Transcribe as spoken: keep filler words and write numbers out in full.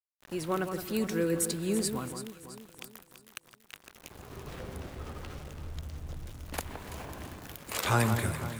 He's one of the few druids to use one. Time coming.